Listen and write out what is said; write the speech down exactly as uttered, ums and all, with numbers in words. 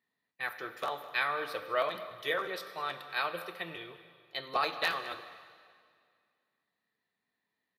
After twelve hours of rowing, Darius climbed out of the canoe and lied down on